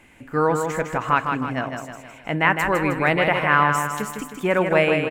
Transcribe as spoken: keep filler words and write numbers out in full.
girls' trip to Hocking Hills. And that's where we rented a house just to get away